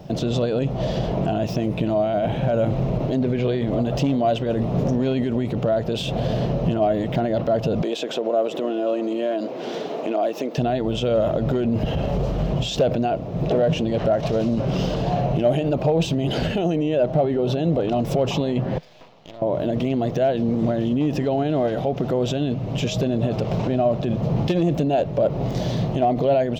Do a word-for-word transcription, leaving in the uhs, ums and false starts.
lately, and I think, you know, I had a individually and the team wise we had a really good week of practice. You know, I kind of got back to the basics of what I was doing early in the year, and you know, I think tonight was a, a good step in that direction to get back to it. And you know, hitting the post, I mean, early in the year that probably goes in, but you know, unfortunately, you know, in a game like that, where you need it to go in or you hope it goes in, it just didn't hit the, you know, did, didn't hit the net. But you know, I'm glad I was